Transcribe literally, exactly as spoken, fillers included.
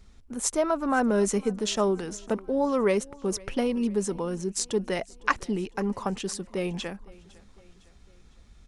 The stem of a mimosa hid the shoulders, but all the rest was plainly visible as it stood there, utterly unconscious of danger.